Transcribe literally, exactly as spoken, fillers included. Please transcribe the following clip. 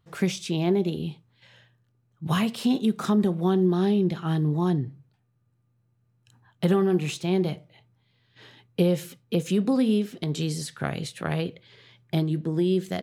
Christianity, why can't you come to one mind on one? I don't understand it. If if you believe in Jesus Christ, right, and you believe that